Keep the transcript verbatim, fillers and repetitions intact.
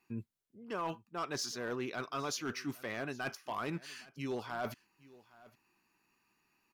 No, not necessarily. Unless you're a true fan, and that's fine. You'll have. You'll have.